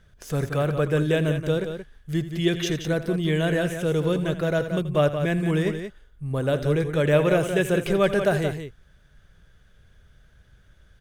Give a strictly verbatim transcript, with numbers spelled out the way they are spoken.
सरकार बदलल्यानंतर वित्तीय क्षेत्रातून येणाऱ्या सर्व नकारात्मक बातम्यांमुळे मला थोडे कड्यावर असल्यासारखे वाटत आहे.